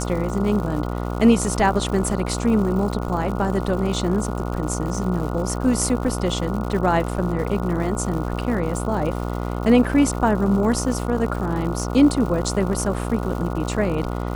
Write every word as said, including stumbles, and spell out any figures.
monasteries in England, and these establishments had extremely multiplied by the donations of the princes and nobles, whose superstition, derived from their ignorance and precarious life, and increased by remorses for the crimes into which they were so frequently betrayed,